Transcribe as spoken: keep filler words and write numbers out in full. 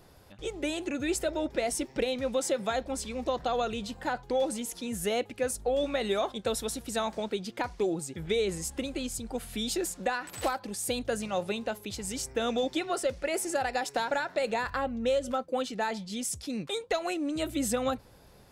E dentro do Stable Pass Premium você vai conseguir um total ali de quatorze skins épicas ou melhor. Então se você fizer uma conta aí de quatorze vezes trinta e cinco fichas, dá quatrocentas e noventa fichas Stumble que você precisará gastar para pegar a mesma quantidade de skin. Então em minha visão aqui